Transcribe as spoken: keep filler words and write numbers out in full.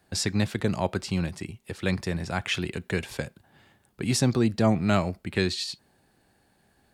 a significant opportunity if LinkedIn is actually a good fit. But you simply don't know because